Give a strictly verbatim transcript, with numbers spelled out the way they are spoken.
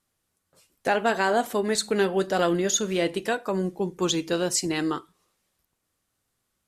Tal vegada fou més conegut a la Unió Soviètica com un compositor de cinema.